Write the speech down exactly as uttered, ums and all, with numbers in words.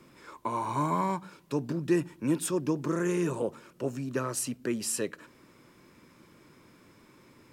Aha, to bude něco dobrého, povídá si pejsek.